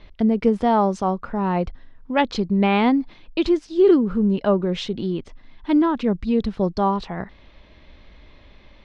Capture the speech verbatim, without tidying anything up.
And the gazelles all cried, "Wretched man, it is you whom the ogre should eat, and not your beautiful daughter."